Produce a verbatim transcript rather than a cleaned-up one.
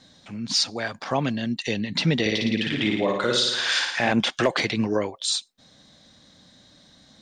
were prominent in intimidating utility workers and blockading roads.